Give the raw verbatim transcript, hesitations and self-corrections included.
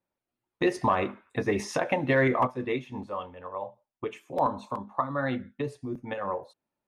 Bismuth is a secondary oxidation zone mineral which forms from primary bismuth minerals.